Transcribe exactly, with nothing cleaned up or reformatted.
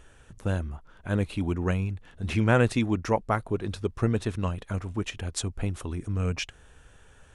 them, anarchy would reign, and humanity would drop backward into the primitive night out of which it had so painfully emerged.